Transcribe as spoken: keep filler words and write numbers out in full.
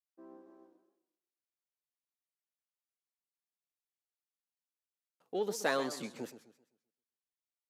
All the sounds you can